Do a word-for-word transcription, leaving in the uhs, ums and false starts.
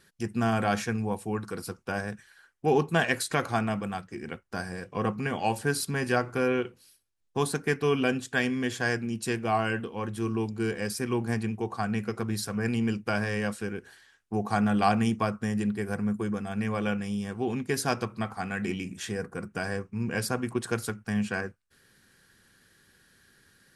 जितना राशन वो अफोर्ड कर सकता है वो उतना एक्स्ट्रा खाना बना के रखता है, और अपने ऑफिस में जाकर हो सके तो लंच टाइम में शायद नीचे गार्ड और जो लोग ऐसे लोग हैं जिनको खाने का कभी समय नहीं मिलता है, या फिर वो खाना ला नहीं पाते हैं, जिनके घर में कोई बनाने वाला नहीं है, वो उनके साथ अपना खाना डेली शेयर करता है। हम ऐसा भी कुछ कर सकते हैं शायद।